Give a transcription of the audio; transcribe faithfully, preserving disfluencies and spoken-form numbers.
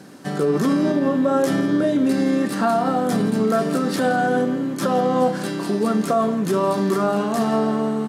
ก็รู้ว่ามันไม่มีทางและตัวฉันก็ควรต้องยอมรับ